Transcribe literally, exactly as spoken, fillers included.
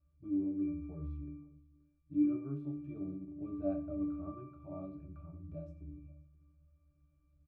we will reinforce you. The universal feeling was that of a common cause and common destiny.